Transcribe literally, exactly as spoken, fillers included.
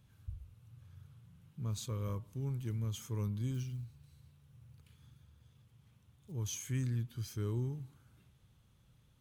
μας αγαπούν και μας φροντίζουν ως φίλοι του Θεού